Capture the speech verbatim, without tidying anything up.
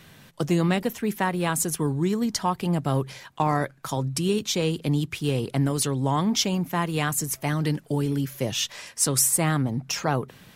The omega three fatty acids we're really talking about are called D H A and E P A, and those are long-chain fatty acids found in oily fish, so salmon, trout,